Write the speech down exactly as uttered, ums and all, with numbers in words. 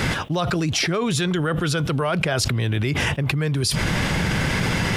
luckily chosen to represent the broadcast community and come into a